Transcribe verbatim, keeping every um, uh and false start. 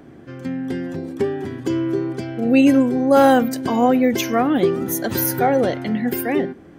We loved all your drawings of Scarlett and her friend.